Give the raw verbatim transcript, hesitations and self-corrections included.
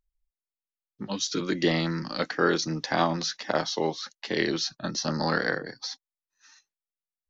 Most of the game occurs in towns, castles, caves, and similar areas.